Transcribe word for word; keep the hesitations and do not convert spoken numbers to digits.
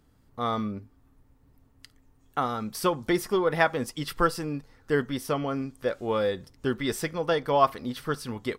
Um, um, so basically what happens, each person, there'd be someone that would, there'd be a signal that would go off and each person would get